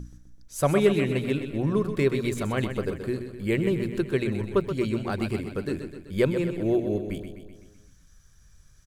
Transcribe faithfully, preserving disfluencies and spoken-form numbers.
சமையல் எண்ணெயில் உள்ளூர் தேவையை சமாளிப்பதற்கு எண்ணெய் வித்துக்களின் உற்பத்தியையும் அதிகரிப்பது எம் என் ஓ ஓ பி.